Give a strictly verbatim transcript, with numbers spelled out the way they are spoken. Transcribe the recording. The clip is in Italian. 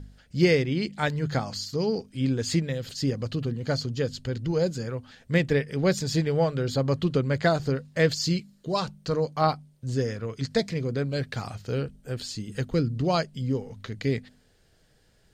Ieri a Newcastle il Sydney F C ha battuto il Newcastle Jets per due a zero, mentre il Western Sydney Wanderers ha battuto il Macarthur F C quattro a zero. Il tecnico del Macarthur F C è quel Dwight Yorke che